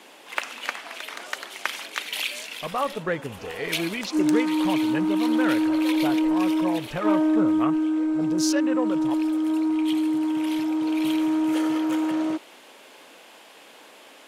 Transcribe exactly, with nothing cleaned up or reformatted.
About the break of day, we reached the great continent of America, that part called Terra Firma, and descended on the top.